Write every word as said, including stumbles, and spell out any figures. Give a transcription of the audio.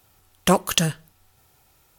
doctor